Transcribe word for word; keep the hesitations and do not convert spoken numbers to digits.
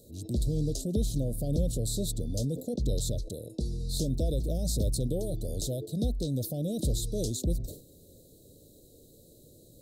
between the traditional financial system and the crypto sector. Synthetic assets and oracles are connecting the financial space with